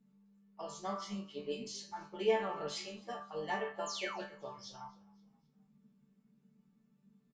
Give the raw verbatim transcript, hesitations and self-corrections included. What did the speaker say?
Els nous inquilins amplien el recinte al llarg del segle catorze.